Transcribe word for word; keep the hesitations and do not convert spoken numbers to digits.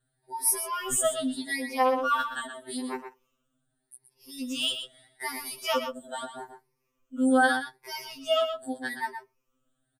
Sayyidina jalma anu lima. Hiji kahijab ku bapa, dua kahijab ku anak,